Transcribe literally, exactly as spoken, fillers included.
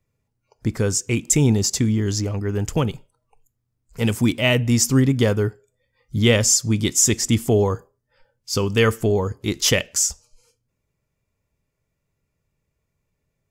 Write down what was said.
because eighteen is two years younger than twenty. And if we add these three together, yes, we get sixty-four. So therefore, it checks.